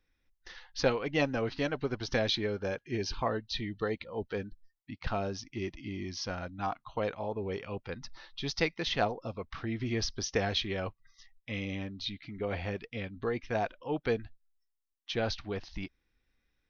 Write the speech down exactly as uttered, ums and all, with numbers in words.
So again, though, if you end up with a pistachio that is hard to break open because it is uh, not quite all the way opened, just take the shell of a previous pistachio and you can go ahead and break that open just with the